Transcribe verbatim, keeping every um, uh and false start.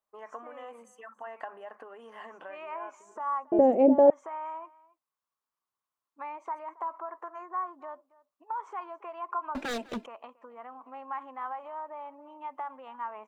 Mira cómo sí. una decisión puede cambiar tu vida en realidad. Sí, exacto. Entonces me salió esta oportunidad y yo, no sé, yo quería como que, que estudiar, me imaginaba yo de niña también a veces